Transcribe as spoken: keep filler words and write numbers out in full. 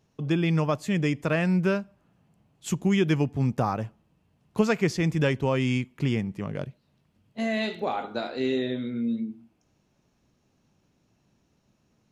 delle innovazioni, dei trend su cui io devo puntare? Cosa che senti dai tuoi clienti magari? Eh, guarda, ehm...